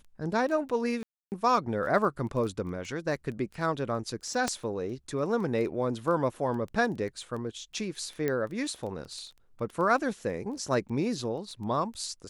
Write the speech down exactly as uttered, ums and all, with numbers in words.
and I don't believe Wagner ever composed a measure that could be counted on successfully to eliminate one's vermiform appendix from its chief sphere of usefulness. But for other things, like measles, mumps, the